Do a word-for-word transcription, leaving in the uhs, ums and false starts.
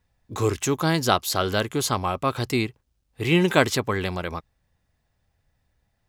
घरच्यो कांय जापसालदारक्यो सांबाळपाखातीर रीण काडचें पडलें मरे म्हाका.